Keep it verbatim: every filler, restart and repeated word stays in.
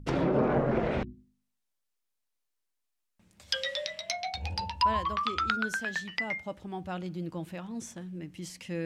Voilà, donc il ne s'agit pas à proprement parler d'une conférence, mais puisque